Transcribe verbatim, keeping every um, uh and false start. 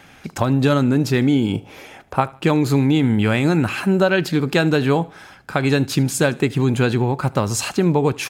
던져넣는 재미. 박경숙님, 여행은 한 달을 즐겁게 한다죠. 가기 전 짐 쌀 때 기분 좋아지고 갔다 와서 사진 보고